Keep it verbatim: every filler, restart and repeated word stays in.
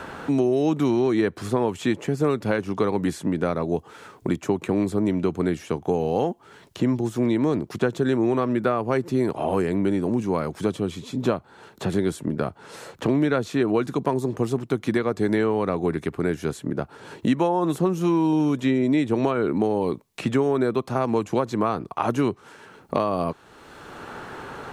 모두 예 부상 없이 최선을 다해 줄 거라고 믿습니다라고 우리 조경선님도 보내주셨고, 김보숙님은 구자철님 응원합니다. 화이팅. 어 액면이 너무 좋아요. 구자철 씨 진짜 잘생겼습니다. 정미라 씨 월드컵 방송 벌써부터 기대가 되네요라고 이렇게 보내주셨습니다. 이번 선수진이 정말 뭐 기존에도 다 뭐 좋았지만 아주 아